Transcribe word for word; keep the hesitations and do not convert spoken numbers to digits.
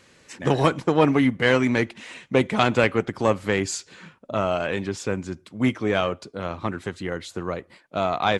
The one, the one where you barely make make contact with the club face uh, and just sends it weakly out uh, one hundred fifty yards to the right. Uh, I